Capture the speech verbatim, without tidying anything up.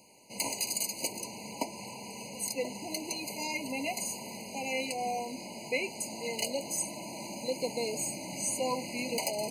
It's been twenty-five minutes that I um, baked, and looks, look at this, so beautiful.